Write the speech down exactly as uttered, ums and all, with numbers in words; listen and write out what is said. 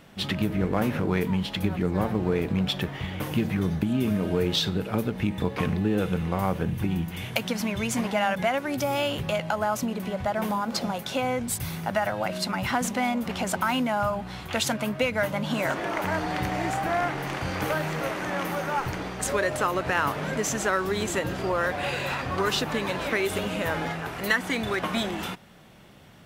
It's to give your life away. It means to give your love away. It means to give your being away so that other people can live and love and be. It gives me reason to get out of bed every day. It allows me to be a better mom to my kids, a better wife to my husband, because I know there's something bigger than here. That's what it's all about. This is our reason for worshiping and praising Him. Nothing would be